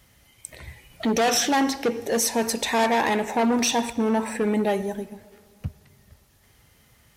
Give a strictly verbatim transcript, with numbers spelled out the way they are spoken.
In Deutschland gibt es heutzutage eine Vormundschaft nur noch für Minderjährige.